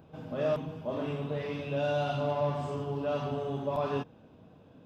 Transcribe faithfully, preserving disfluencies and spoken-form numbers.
ومن يطع الله ورسوله فقد